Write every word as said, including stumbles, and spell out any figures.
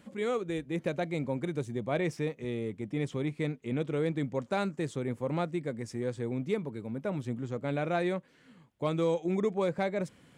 Primero de, de este ataque en concreto, si te parece, eh, que tiene su origen en otro evento importante sobre informática que se dio hace algún tiempo, que comentamos incluso acá en la radio, cuando un grupo de hackers